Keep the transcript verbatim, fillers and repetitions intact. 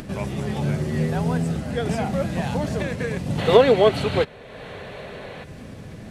That was yeah. Supra? Yeah. Of course it was. There's only one Supra.